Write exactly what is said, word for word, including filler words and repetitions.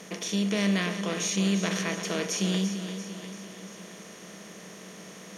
ترکیب نقاشی و خطاطی